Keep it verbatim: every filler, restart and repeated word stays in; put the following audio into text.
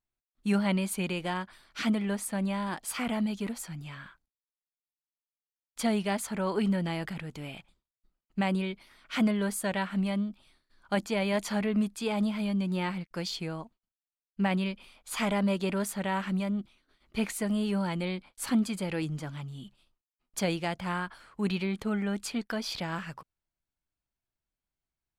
요한의 세례가 하늘로 서냐 사람에게로 서냐. 저희가 서로 의논하여 가로되 만일 하늘로 서라 하면 어찌하여 저를 믿지 아니하였느냐 할 것이요 만일 사람에게로 서라 하면 백성이 요한을 선지자로 인정하니 저희가 다 우리를 돌로 칠 것이라 하고